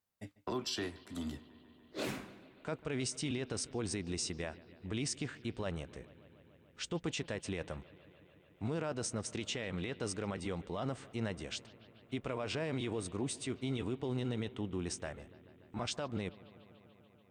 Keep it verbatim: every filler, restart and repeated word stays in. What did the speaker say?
Лучшие книги. Как провести лето с пользой для себя, близких и планеты? Что почитать летом? Мы радостно встречаем лето с громадьем планов и надежд. И провожаем его с грустью и невыполненными ту-ду листами. Масштабные